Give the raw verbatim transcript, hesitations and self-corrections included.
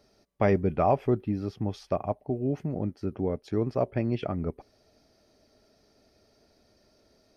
Bei Bedarf wird dieses Muster abgerufen und situationsabhängig angepasst.